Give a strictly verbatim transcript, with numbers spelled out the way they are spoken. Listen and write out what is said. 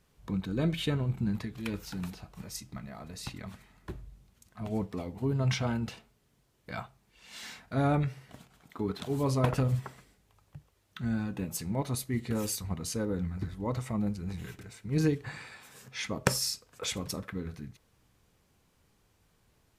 bunte Lämpchen unten integriert sind. Das sieht man ja alles hier. Rot, Blau, Grün anscheinend. Ja. Ähm, gut, Oberseite. Äh, Dancing Water Speakers. Nochmal dasselbe. Water Fountains, Music. Schwarz, schwarz abgebildete